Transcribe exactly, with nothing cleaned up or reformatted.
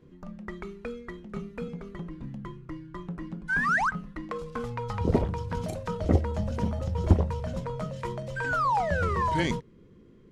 Pink.